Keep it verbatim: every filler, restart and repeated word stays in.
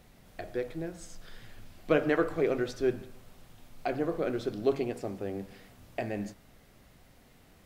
epicness, but I've never quite understood, I've never quite understood looking at something and then